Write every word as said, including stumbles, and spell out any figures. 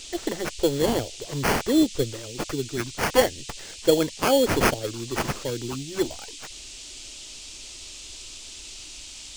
If it has prevailed and still prevails to a great extent, though in our society this is hardly realized.